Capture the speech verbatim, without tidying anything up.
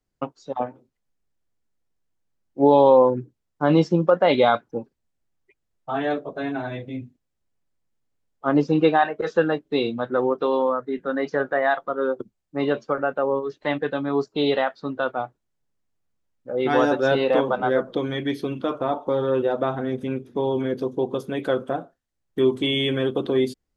अच्छा। वो हनी सिंह पता है क्या आपको? हाँ यार पता है ना है कि। हनी सिंह के गाने कैसे लगते हैं? मतलब वो तो अभी तो नहीं चलता यार, पर मैं जब छोटा था वो उस टाइम पे तो मैं उसकी रैप सुनता था। भाई हाँ बहुत यार अच्छे रैप तो रैप बनाता रैप था। तो मैं भी सुनता था, पर ज्यादा हनी सिंह को मैं तो फोकस नहीं करता, क्योंकि मेरे को तो इस